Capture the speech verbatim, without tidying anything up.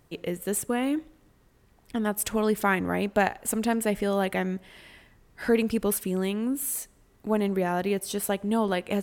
is this way, and that's totally fine, right? But sometimes I feel like I'm hurting people's feelings when in reality it's just like, no, like it has